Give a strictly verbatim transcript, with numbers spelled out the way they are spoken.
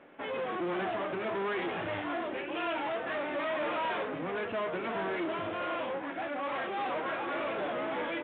We're gonna let y'all deliberate. We're gonna let y'all deliberate.